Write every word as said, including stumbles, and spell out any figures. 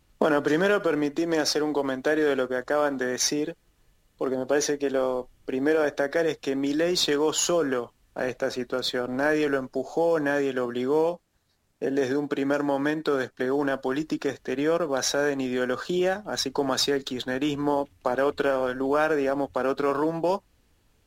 Bueno, primero permitime hacer un comentario de lo que acaban de decir, porque me parece que lo primero a destacar es que Milei llegó solo a esta situación. Nadie lo empujó, nadie lo obligó. Él desde un primer momento desplegó una política exterior basada en ideología, así como hacía el kirchnerismo para otro lugar, digamos, para otro rumbo,